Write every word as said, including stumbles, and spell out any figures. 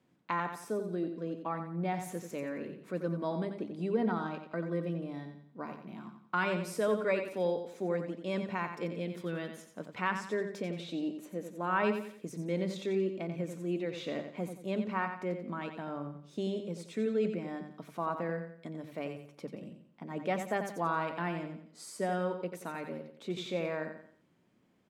absolutely are necessary for the moment that you and I are living in right now. I am so grateful for the impact and influence of Pastor Tim Sheets. His life, his ministry, and his leadership has impacted my own. He has truly been a father in the faith to me. And I guess that's why I am so excited to share